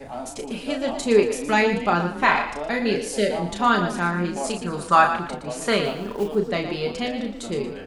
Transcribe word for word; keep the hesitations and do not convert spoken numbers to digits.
hitherto explained by the fact only at certain times are his signals likely to be seen, or could they be attended to?